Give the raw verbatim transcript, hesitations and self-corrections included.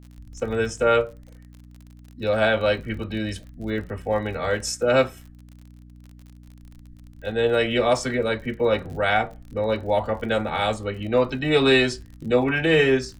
some of this stuff, you'll have like people do these weird performing arts stuff. And then like you also get like people like rap. They'll like walk up and down the aisles like, you know what the deal is, you know what it is.